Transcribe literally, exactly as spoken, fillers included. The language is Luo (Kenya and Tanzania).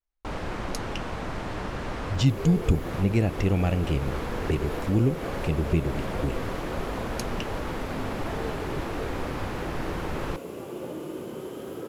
Ji duto nigi ratiro mar ngima, bedo thuolo kendo bedo gi kwe.